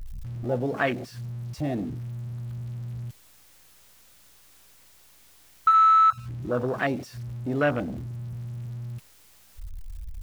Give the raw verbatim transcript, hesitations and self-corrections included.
Level eight, ten. Level eight, eleven.